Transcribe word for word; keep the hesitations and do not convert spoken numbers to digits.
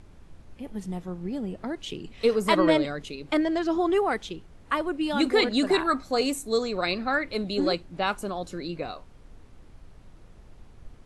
it was never really Archie. It was never and really then, Archie. And then there's a whole new Archie. I would be on you board could You for could that. replace Lily Reinhart and be mm-hmm. like, that's an alter ego.